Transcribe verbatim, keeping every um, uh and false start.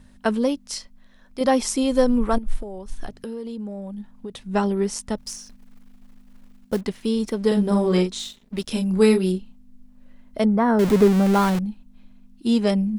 Of late did I see them run forth at early morn with valorous steps, but the feet of their knowledge became weary, and now do they malign even